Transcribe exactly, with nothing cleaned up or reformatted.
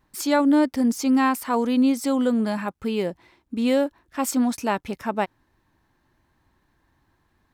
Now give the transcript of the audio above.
खाथियावनो धोनसिंआ सावरिनि जौ लोंनो हाबफैयो, बियो खासिमस्ला फेखाबाय।